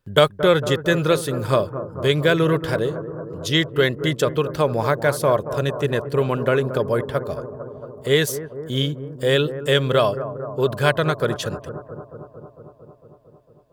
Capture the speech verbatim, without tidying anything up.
Doctor Jitendra Singh ବେଙ୍ଗାଲୁରୁଠାରେ G twenty ଚତୁର୍ଥ ମହାକାଶ ଅର୍ଥନୀତି ନେତୃମଣ୍ଡଳୀଙ୍କ ବୈଠକ, ଏସ୍ ଇ ଏଲ୍ ଏମ୍ ର ଉଦ୍‌ଘାଟନ କରିଛନ୍ତି ।